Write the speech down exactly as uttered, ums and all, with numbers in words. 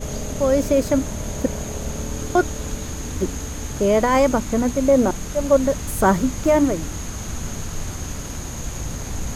പോയ ശേഷം കേടായ ഭക്ഷണത്തിൻ്റെ നഷ്ടം കൊണ്ട് സഹിക്കാൻ വയ്യ.